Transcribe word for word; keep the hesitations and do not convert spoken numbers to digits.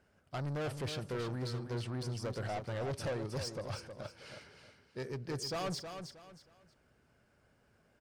I mean, they're I mean, efficient. There are reason. There's reasons that they're happening. I will tell you this though. it, it, it, it sounds.